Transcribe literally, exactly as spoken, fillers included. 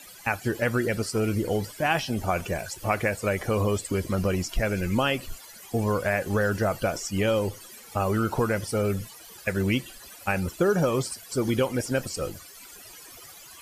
after every episode of the Old Fashioned Podcast, the podcast that I co-host with my buddies Kevin and Mike over at rare drop dot co. Uh, we record an episode every week. I'm the third host, so we don't miss an episode.